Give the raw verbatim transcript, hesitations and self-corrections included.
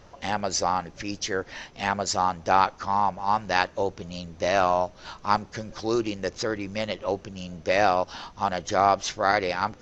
Amazon feature, Amazon dot com, on that opening bell. I'm concluding the thirty minute opening bell on a Jobs Friday. I'm